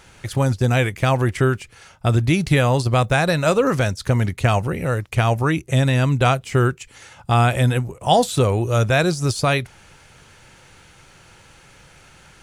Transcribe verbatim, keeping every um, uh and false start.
Next Wednesday night at Calvary Church. Uh, the details about that and other events coming to Calvary are at calvary n m dot church. Uh, and it, also, uh, that is the site